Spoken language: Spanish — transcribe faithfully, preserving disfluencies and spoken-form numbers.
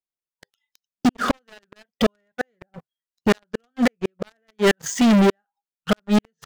hijo de Alberto Herrera, ladrón de Guevara y Ercilia Ramírez